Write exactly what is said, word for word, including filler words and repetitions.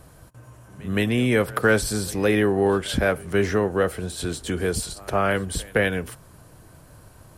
Many of Kress's later works have visual references to his time spanning